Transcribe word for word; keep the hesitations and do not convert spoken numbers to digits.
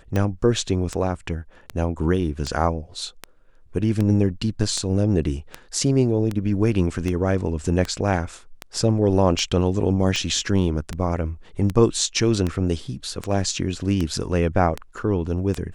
now bursting with laughter, now grave as owls. But even in their deepest solemnity, seeming only to be waiting for the arrival of the next laugh, some were launched on a little marshy stream at the bottom, in boats chosen from the heaps of last year's leaves that lay about, curled and withered.